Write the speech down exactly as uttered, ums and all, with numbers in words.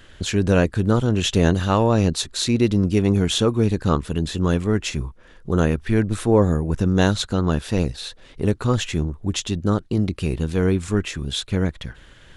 answered that I could not understand how I had succeeded in giving her so great a confidence in my virtue, when I appeared before her with a mask on my face, in a costume which did not indicate a very virtuous character.